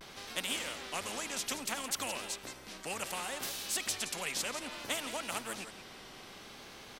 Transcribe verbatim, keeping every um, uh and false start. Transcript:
And here are the latest Toontown scores. four to five, six to twenty-seven, and one hundred.